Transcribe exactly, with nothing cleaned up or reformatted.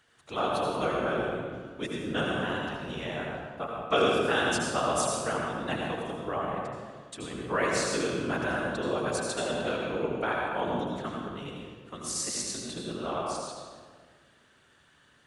Gloves all over, with no hand in the air, but both hands clasped round the neck of the bride, to embrace whom Madame Dor has turned her broad back on the company, consistent to the last.